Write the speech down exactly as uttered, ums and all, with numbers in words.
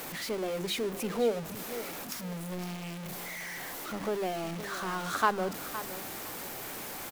של איזשהו ציהור. אז קודם כל ככה הערכה מאוד